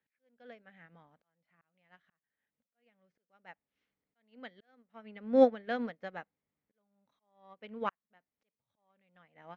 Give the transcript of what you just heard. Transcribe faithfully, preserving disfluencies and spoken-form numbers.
ขึ้น ก็เลยมาหาหมอตอนเช้าเนี่ยแหละค่ะ ก็ยังรู้สึกว่าแบบ ตอนนี้เหมือนเริ่ม พอมีน้ำมูกมันเริ่มเหมือนจะแบบลงคอ เป็นหวัดแบบเจ็บคอหน่อย ๆ แล้วอะ